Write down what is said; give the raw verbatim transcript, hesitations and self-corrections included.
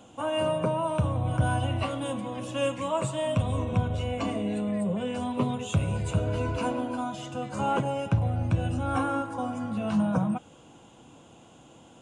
বসে বসে রোমাকে ওই অমর সেই ছবিখানা নষ্ট করে কঞ্জনা কঞ্জনা।